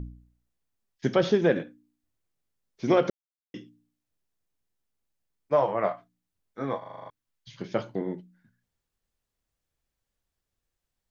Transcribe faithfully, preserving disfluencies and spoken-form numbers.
C'est pas chez elle. Sinon, elle peut... Non, voilà. Non, non. Je préfère qu'on...